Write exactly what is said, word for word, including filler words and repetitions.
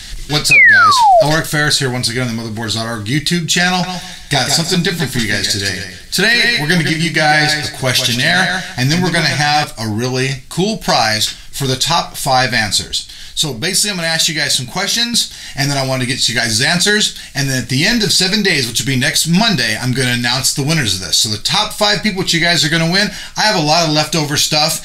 What's up, guys? Elric Ferris here once again on the Motherboards dot org YouTube channel. Got, Got something different for you guys today. Today, we're going to give you guys a questionnaire, and then we're going to have a really cool prize for the top five answers. So basically, I'm going to ask you guys some questions, and then I want to get you guys' answers, and then at the end of seven days, which will be next Monday, I'm going to announce the winners of this. So the top five people which you guys are going to win, I have a lot of leftover stuff